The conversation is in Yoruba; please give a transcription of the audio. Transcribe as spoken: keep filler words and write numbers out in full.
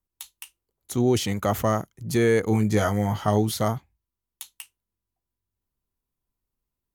Tuwo shinkafa jẹ́ oúnjẹ àwọn Haúsá.